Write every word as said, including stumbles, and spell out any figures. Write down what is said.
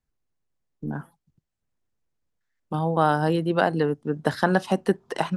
ما ما هو هي دي بقى اللي بت- بتدخلنا في حتة احنا